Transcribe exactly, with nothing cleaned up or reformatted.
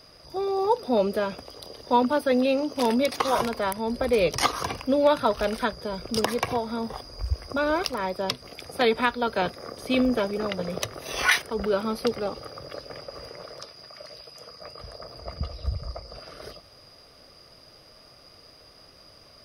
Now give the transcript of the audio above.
หอมหอมจ้ะหอมผัดสะเงงหอมเห็ดเพาะนะจ้ะหอมปลาเด็กนัวเข้ากันคักจ้ะเบิ่งเห็ดเพาะเฮามากหลายจ้ะใส่ผักแล้วก็ซิมจ้ะพี่น้องบัดนี้เขาเบื่อเฮาสุกแล้ว